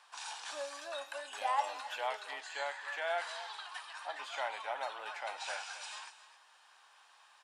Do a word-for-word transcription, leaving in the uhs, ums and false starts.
Chucky, check, check. I'm just trying to do, I'm not really trying to play.